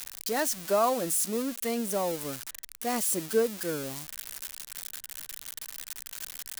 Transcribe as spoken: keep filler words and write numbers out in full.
Just go and smooth things over. That's a good girl.